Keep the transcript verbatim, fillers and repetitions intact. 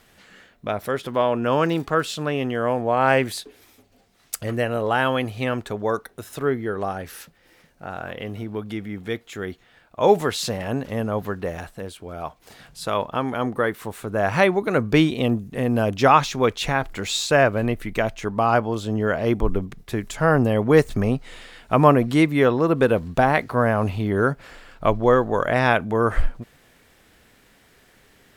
by, first of all, knowing him personally in your own lives, and then allowing him to work through your life. Uh, and he will give you victory over sin and over death as well. So I'm I'm grateful for that. Hey, we're going to be in in uh, Joshua chapter seven. If you got your Bibles and you're able to to turn there with me, I'm going to give you a little bit of background here of where we're at. We're